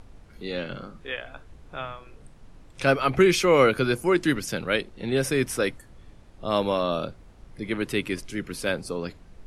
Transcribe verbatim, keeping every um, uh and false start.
Yeah. Yeah. Um, I'm pretty sure because it's forty-three percent, right? And let's say it's like, um, uh, the give or take is three percent. So like,